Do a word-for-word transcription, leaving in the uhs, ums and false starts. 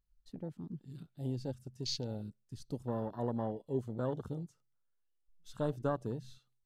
ervan. Ja, en je zegt het is, uh, het is toch wel allemaal overweldigend. Beschrijf dat eens.